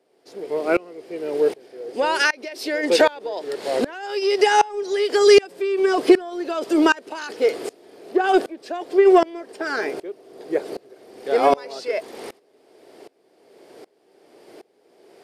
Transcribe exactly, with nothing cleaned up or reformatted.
Well, I don't have a female working here. So well, I guess you're in like trouble. No, you don't. Legally, a female can only go through my pockets. Yo, if you choke me one more time. Yep. Yeah. yeah. Give me I'll, my I'll shit.